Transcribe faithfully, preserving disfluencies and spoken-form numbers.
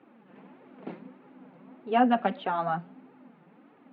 Я закачала.